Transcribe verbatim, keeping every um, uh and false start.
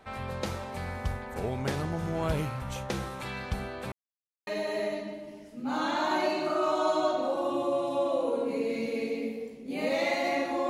for minimum wage.